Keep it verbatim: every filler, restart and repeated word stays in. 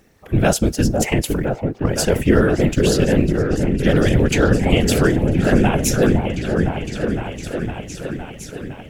Investments is hands-free, right? So if you're interested in generating return hands-free, then that's the